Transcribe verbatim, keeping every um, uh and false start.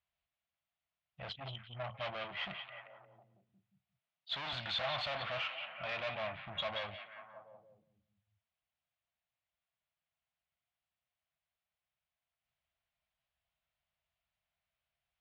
يا سورس بصراحة صعبة أوي. سورس بصراحة صعبة فشخ. هي لعبة هتكون صعبة أوي.